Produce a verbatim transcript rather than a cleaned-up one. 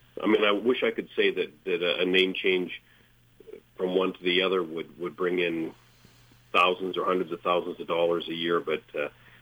I mean, I wish I could say that, that a name change from one to the other would, would bring in thousands or hundreds of thousands of dollars a year, but uh,